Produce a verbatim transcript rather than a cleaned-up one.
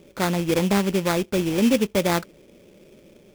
இரண்டாவது வாய்ப்பை இழந்துவிட்டதாக